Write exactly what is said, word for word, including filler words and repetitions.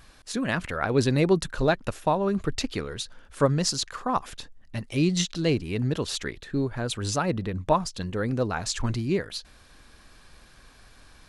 Soon after, I was enabled to collect the following particulars from Missus Croft, an aged lady in Middle Street who has resided in Boston during the last twenty years.